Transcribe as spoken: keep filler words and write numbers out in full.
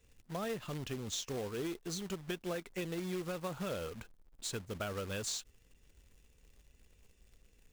"My hunting story isn't a bit like any you've ever heard," said the Baroness.